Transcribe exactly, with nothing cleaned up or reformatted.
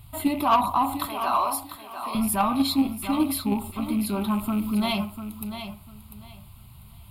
führte auch Aufträge aus für den saudischen Königshof und den Sultan von Brunei.